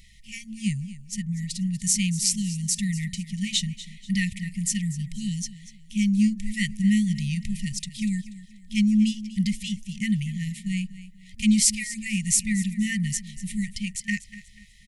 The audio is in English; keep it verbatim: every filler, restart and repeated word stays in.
"Can you," said Marston with the same slow and stern articulation, and after a considerable pause, "can you prevent the malady you profess to cure? Can you meet and defeat the enemy halfway? Can you scare away the spirit of madness before it takes act?